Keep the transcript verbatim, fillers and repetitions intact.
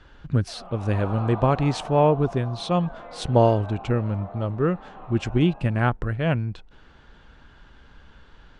movements of the heavenly bodies fall within some small determined number which we can apprehend.